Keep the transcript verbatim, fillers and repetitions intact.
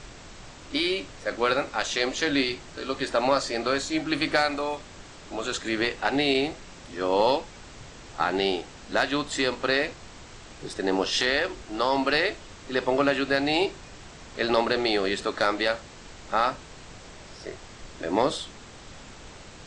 Y, ¿se acuerdan? Hashem Sheli. Entonces lo que estamos haciendo es simplificando. ¿Cómo se escribe? Ani, yo, Ani. La Yud siempre, pues tenemos Shem, nombre, y le pongo la Yud de Ani, el nombre mío, y esto cambia a, sí, ¿vemos?